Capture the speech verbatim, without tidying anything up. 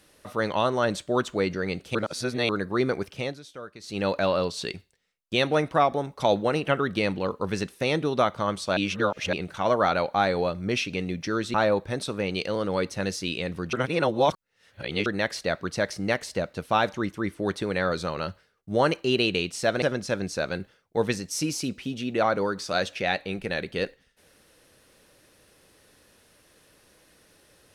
offering online sports wagering in Kansas name for an agreement with Kansas Star Casino, L L C. Gambling problem? Call one eight hundred gambler or visit FanDuel.com slash in Colorado, Iowa, Michigan, New Jersey, Ohio, Pennsylvania, Illinois, Tennessee, and Virginia. Walk. Your next step. Text next step to five three three four two in Arizona, one eight eight eight seven seven seven seven, or visit c c p g dot org slash chat in Connecticut.